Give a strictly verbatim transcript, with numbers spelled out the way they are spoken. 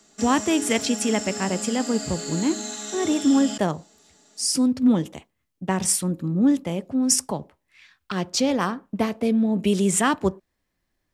toate exercițiile pe care ți le voi propune în ritmul tău. Sunt multe, dar sunt multe cu un scop, acela de a te mobiliza puternic.